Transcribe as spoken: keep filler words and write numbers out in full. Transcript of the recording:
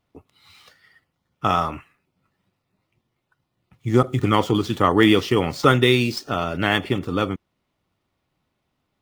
Um, you, you can also listen to our radio show on Sundays, uh, nine p.m. to eleven